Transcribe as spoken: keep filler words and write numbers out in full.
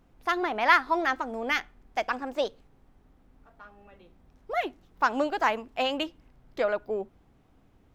สร้างใหม่ไหมล่ะห้องน้ำฝั่งนู้นน่ะแต่ตังทำสิเอาตังมาดิไม่ฝั่งมึงก็จ่ายเองดิเกี่ยวอะไรกู